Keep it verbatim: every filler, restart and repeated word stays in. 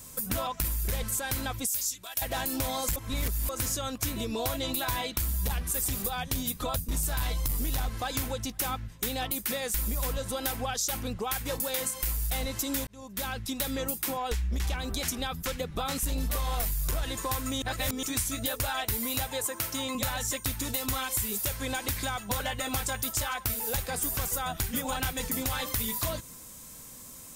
block. Red sun nappy say she better than most. Leave position till the morning light. That sexy body cut me sight. Me love by you with it up in a the place. Me always wanna go shopping, grab your waist. Anything you do, girl, in the miracle. Me can't get enough for the bouncing ball. Roll it for me, I can meet twist with your body. Me love your sexy thing, girl, shake it to the maxi. Stepping at the club, all of them are chatty chatty. Like a superstar, me wanna make me wifey.